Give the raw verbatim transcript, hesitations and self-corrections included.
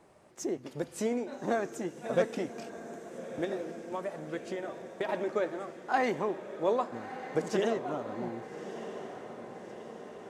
تيك بتسيني بتسيك بكيك من ما في احد بتشينا في احد من الكويت هنا اي هو والله بتشيني